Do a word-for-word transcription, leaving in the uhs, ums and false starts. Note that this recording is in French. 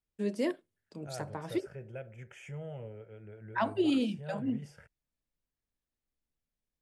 je veux dire. Donc Ah, ça donc part ça vite. serait de l'abduction. Euh, le, le- Ah le oui, ah martien, oui. lui, serait